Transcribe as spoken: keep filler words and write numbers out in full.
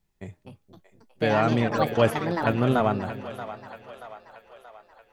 Me da miedo, pues, estando en la banda.